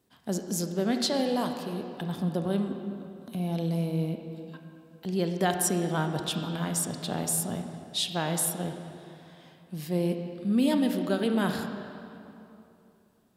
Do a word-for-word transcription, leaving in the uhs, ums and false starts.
אז זאת באמת שאלה, כי אנחנו מדברים על, על ילדה צעירה בת שמונה עשרה, תשע עשרה, שבע עשרה, ומי המבוגרים האח...